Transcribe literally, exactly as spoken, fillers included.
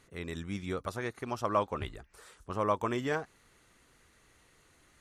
en el vídeo. Pasa que es que hemos hablado con ella. Hemos hablado con ella